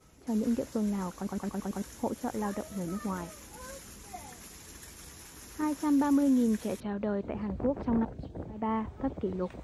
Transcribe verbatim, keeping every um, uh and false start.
cho những địa phương nào có, có, có, có, có hỗ trợ lao động người nước ngoài. hai trăm ba mươi nghìn trẻ chào đời tại Hàn Quốc trong năm hai không hai ba, thấp kỷ lục.